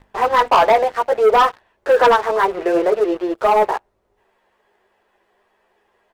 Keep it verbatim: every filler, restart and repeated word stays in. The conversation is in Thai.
ทำงานต่อได้ไหมคะพอดีว่าคือกำลังทำงานอยู่เลยแล้วอยู่ดีๆก็แบบ